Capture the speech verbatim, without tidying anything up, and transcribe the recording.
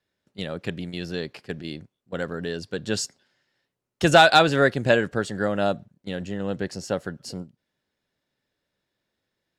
You know, it could be music, could be whatever it is, but just because I, I was a very competitive person growing up, you know, Junior Olympics and stuff for some